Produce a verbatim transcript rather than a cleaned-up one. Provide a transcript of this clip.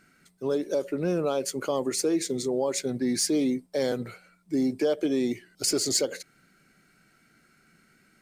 In late afternoon, I had some conversations in Washington, D C, and the Deputy Assistant Secretary